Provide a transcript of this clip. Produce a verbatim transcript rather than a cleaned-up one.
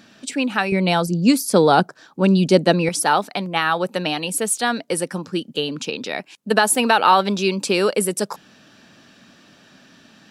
between how your nails used to look when you did them yourself and now with the Mani system is a complete game changer. The best thing about Olive and June too is it's a